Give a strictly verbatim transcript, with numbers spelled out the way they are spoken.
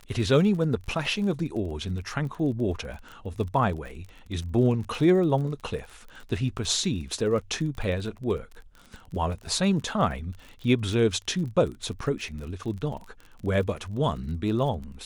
It is only when the plashing of the oars in the tranquil water of the byway is borne clear along the cliff that he perceives there are two pairs at work, while at the same time he observes two boats approaching the little dock, where but one belongs.